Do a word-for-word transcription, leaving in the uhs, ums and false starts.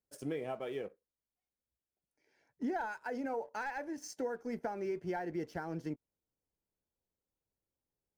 to me. How about you? Yeah, you know, I've historically found the A P I to be a challenging